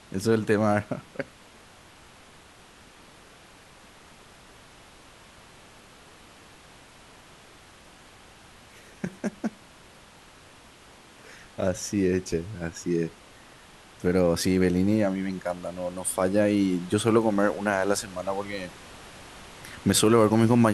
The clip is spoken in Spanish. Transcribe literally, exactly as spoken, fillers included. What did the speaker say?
Eso es el tema. Así es, che, así es. Pero sí, Bellini a mí me encanta, no, no falla y yo suelo comer una vez a la semana porque me suelo ver con mis compañeros.